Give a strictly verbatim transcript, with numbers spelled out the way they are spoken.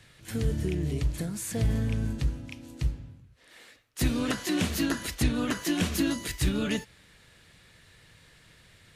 Feu de l'étincelle. Tout le tout tout tout le tout tout tout le